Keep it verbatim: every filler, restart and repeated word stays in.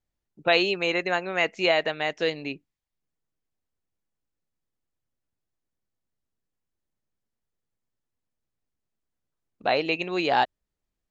भाई मेरे दिमाग में मैथ्स ही आया था, मैथ्स और हिंदी। भाई लेकिन वो याद